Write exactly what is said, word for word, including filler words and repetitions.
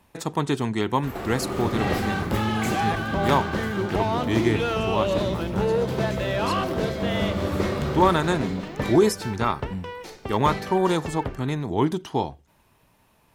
첫 번째 정규 앨범 드레스 코드를 만든 곡이고요. 여러분 되게 좋아하시는 것 같아요. 또 하나는 오에스티입니다. 음. 영화 트롤의 후속편인 월드 투어.